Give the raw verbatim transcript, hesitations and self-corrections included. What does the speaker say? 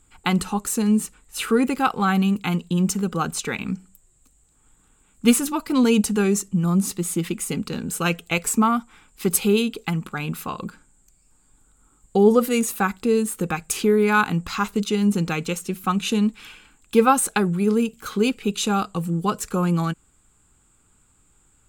and toxins through the gut lining and into the bloodstream. This is what can lead to those non-specific symptoms like eczema, fatigue, and brain fog. All of these factors, the bacteria and pathogens and digestive function, give us a really clear picture of what's going on.